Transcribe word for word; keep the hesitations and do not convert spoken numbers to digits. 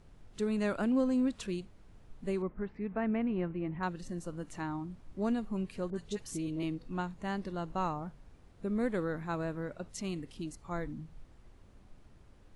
During their unwilling retreat, they were pursued by many of the inhabitants of the town, one of whom killed a gypsy named Martin de la Barre. The murderer, however, obtained the king's pardon.